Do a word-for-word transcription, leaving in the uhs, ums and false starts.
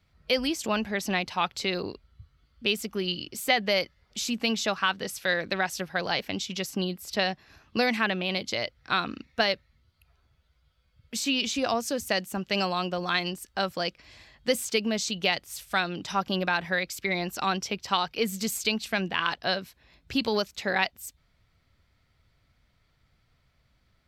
at least one person I talked to basically said that she thinks she'll have this for the rest of her life and she just needs to learn how to manage it. Um, but she she also said something along the lines of, like, the stigma she gets from talking about her experience on TikTok is distinct from that of people with Tourette's.